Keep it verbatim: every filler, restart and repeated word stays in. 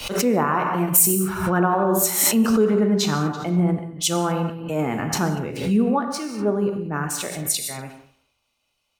look through that and see what all is included in the challenge, and then join in. I'm telling you, if you want to really master Instagram,